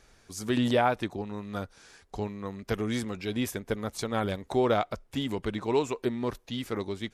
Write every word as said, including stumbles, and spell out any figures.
svegliati con un, con un terrorismo jihadista internazionale ancora attivo, pericoloso e mortifero, così